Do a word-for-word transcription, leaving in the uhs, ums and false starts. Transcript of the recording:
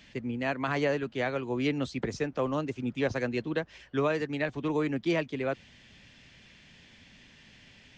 determinar, más allá de lo que haga el gobierno, si presenta o no en definitiva esa candidatura, lo va a determinar el futuro gobierno, que es al que le va a